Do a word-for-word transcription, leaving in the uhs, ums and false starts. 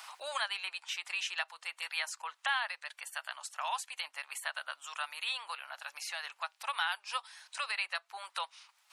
Una delle vincitrici la potete riascoltare perché è stata nostra ospite, intervistata da Azzurra Meringoli, una trasmissione del quattro maggio. Troverete appunto